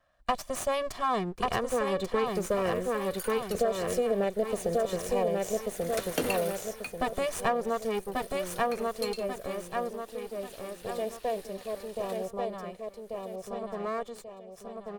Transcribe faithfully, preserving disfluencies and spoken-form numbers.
At the same time, the emperor had a great desire that I should see the magnificence of his palace. But this I was not able. But this I was not able. But this I was not able. Which I spent in cutting down with my knife some of the largest, some of the